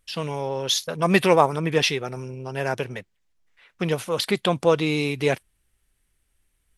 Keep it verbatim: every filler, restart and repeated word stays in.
sono sta- non mi trovavo, non mi piaceva, non, non era per me. Quindi ho, ho scritto un po' di, di